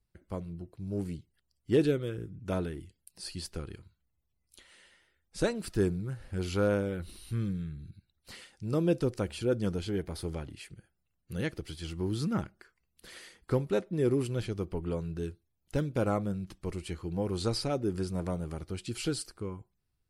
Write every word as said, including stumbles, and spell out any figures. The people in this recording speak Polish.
jak Pan Bóg mówi. Jedziemy dalej z historią. Sęk w tym, że hmm, no my to tak średnio do siebie pasowaliśmy. No jak to przecież był znak? Kompletnie różne światopoglądy, temperament, poczucie humoru, zasady, wyznawane wartości, wszystko